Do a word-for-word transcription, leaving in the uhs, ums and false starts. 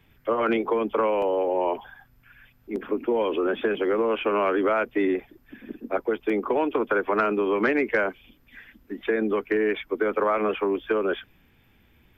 Però è un incontro infruttuoso, nel senso che loro sono arrivati a questo incontro telefonando domenica dicendo che si poteva trovare una soluzione